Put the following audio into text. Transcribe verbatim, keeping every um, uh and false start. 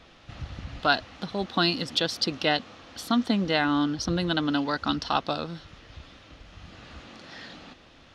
But the whole point is just to get something down, something that I'm going to work on top of.